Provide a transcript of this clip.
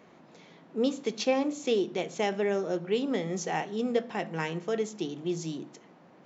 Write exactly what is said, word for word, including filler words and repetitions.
Mister Chen said that several agreements are in the pipeline for the state visit